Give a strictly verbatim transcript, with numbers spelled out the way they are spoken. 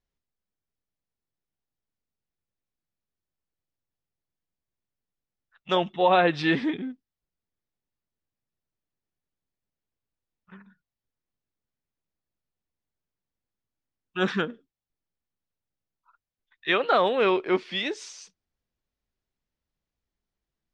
Não pode. Eu não, eu, eu fiz.